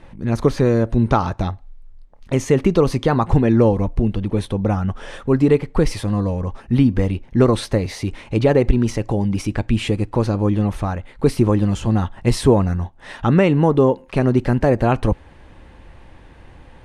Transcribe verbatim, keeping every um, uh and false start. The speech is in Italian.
nella scorsa puntata. E se il titolo si chiama come loro, appunto, di questo brano, vuol dire che questi sono loro, liberi, loro stessi, e già dai primi secondi si capisce che cosa vogliono fare. Questi vogliono suonare, e suonano. A me il modo che hanno di cantare, tra l'altro,